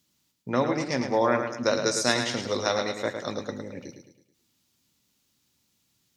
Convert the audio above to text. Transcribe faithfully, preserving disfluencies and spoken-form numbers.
Nobody can warrant that the sanctions will have an effect on the community.